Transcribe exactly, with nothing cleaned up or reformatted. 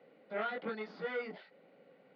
Right when he says